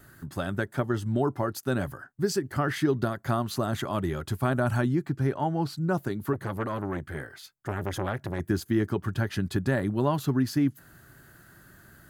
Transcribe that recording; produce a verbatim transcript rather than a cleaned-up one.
A plan that covers more parts than ever. Visit carshield.com slash audio to find out how you could pay almost nothing for covered auto repairs. Drivers who activate this vehicle protection today will also receive